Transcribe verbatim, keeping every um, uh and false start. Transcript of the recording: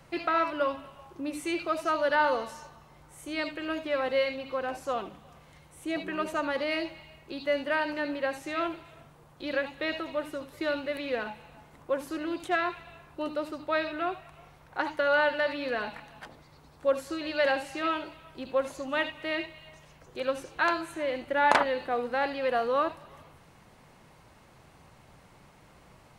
Y Pablo, mis hijos adorados, siempre los llevaré en mi corazón, siempre los amaré y tendrán mi admiración y respeto por su opción de vida, por su lucha junto a su pueblo hasta dar la vida, por su liberación y por su muerte, que los hace entrar en el caudal liberador